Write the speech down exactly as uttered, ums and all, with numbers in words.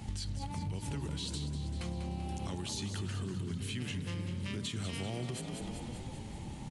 above the rest. Our secret herbal infusion lets you have all the